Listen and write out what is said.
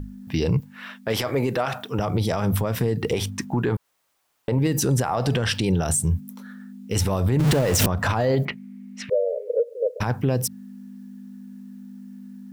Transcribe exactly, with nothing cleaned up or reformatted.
Weil ich habe mir gedacht und habe mich auch im Vorfeld echt gut informiert, wenn wir jetzt unser Auto da stehen lassen, es war Winter, es war kalt, es war ein Parkplatz,